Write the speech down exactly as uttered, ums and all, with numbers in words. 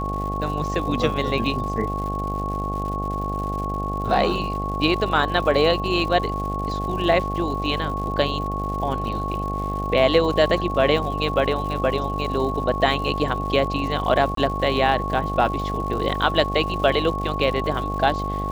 तो मुझसे पूछो मिलने की। भाई ये तो मानना पड़ेगा कि एक बार स्कूल लाइफ जो होती है ना वो कहीं ऑन नहीं होती। पहले होता था कि बड़े होंगे बड़े होंगे बड़े होंगे लोगों को बताएंगे कि हम क्या चीज़ हैं, और अब लगता है यार काश वापिस छोटे हो जाएं। अब लगता है कि बड़े लोग क्यों कह रहे थे हम काश